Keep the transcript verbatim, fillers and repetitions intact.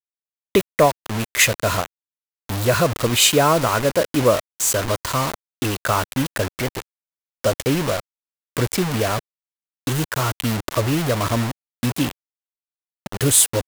TikTok वीक्षकः यः भविष्यादागत इव सर्वथा एकाकी कल्प्यते तथैव पृथिव्याम् एकाकी भवेयमहम् इति दुःस्वप्नम्